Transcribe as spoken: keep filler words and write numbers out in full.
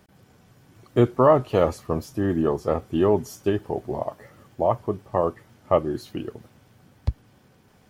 It broadcast from studios at the old Staple Block, Lockwood Park, Huddersfield.